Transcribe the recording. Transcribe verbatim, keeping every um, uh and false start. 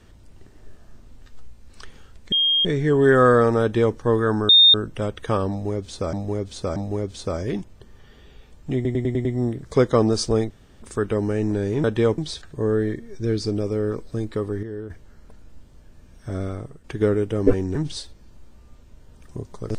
Okay, here we are on ideal programmer dot com website. Website. Website. You can click on this link for domain name, Ideal, or there's another link over here uh, to go to domain names. We'll click.